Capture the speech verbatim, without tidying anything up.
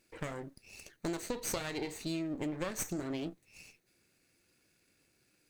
card. On the flip side, if you invest money